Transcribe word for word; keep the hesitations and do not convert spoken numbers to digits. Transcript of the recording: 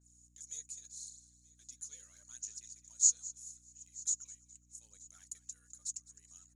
Give me a kiss, and declare I am agitating myself, she exclaimed, falling back into her customary manner.